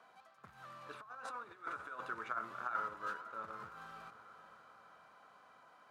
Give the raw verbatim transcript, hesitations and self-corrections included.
It's probably something to do with the filter, which I'm however the